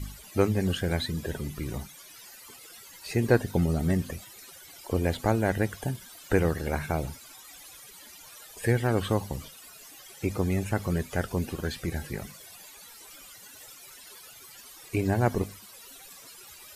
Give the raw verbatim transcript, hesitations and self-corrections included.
donde no serás interrumpido. Siéntate cómodamente, con la espalda recta pero relajada. Cierra los ojos y comienza a conectar con tu respiración. Inhala,